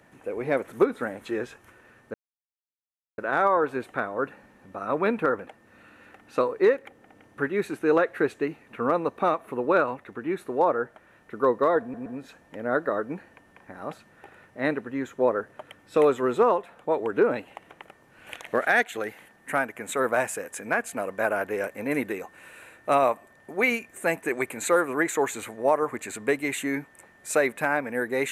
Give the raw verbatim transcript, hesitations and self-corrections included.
that we have at the Booth Ranch is that ours is powered by a wind turbine. So it produces the electricity to run the pump for the well to produce the water to grow gardens in our garden house and to produce water. So as a result, what we're doing, we're actually trying to conserve assets, and that's not a bad idea in any deal. Uh, we think that we conserve the resources of water, which is a big issue, save time in irrigation.